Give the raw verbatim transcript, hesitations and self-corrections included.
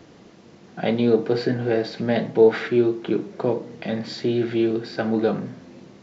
I knew A Person Who has Met Both Phey Yew Kok and Se Ve Shanmugam